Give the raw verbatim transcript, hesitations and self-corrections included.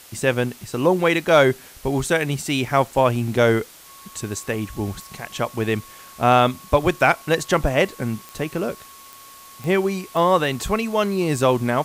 seven. It's a long way to go, but we'll certainly see how far he can go to the stage. We'll catch up with him. Um, but with that, let's jump ahead and take a look. Here we are then, twenty-one years old now,